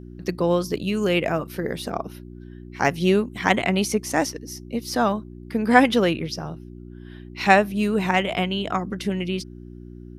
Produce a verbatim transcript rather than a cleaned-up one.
with the goals that you laid out for yourself. Have you had any successes? If so, congratulate yourself. Have you had any opportunities